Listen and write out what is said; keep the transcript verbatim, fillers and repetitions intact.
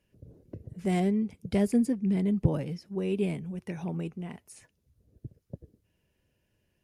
Then dozens of men and boys wade in with their homemade nets.